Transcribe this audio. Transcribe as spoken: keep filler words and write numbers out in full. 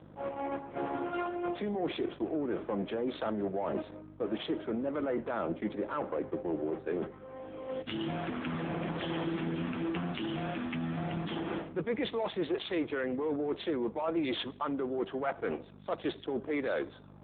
Two more ships were ordered from J. Samuel White, but the ships were never laid down due to the outbreak of World War Two. The biggest losses at sea during World War Two were by the use of underwater weapons, such as torpedoes.